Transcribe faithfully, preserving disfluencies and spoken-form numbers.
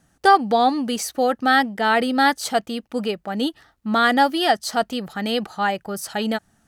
उक्त बम विस्फोटमा गाडीमा क्षति पुगे पनि मानवीय क्षति भने भएको छैन।